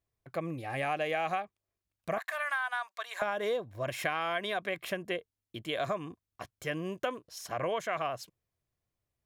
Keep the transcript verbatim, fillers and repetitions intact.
अस्माकं न्यायालयाः प्रकरणानां परिहारे वर्षाणि अपेक्षन्ते इति अहम् अत्यन्तं सरोषः अस्मि।